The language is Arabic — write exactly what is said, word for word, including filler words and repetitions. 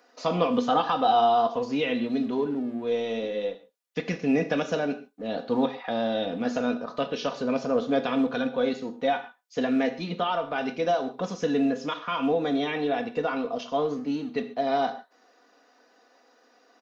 التصنع بصراحة بقى فظيع اليومين دول، وفكرة إن أنت مثلًا آآ تروح آه، مثلًا اخترت الشخص ده مثلًا وسمعت عنه كلام كويس وبتاع، بس لمّا تيجي تعرف بعد كده والقصص اللي بنسمعها عمومًا يعني بعد كده عن الأشخاص دي بتبقى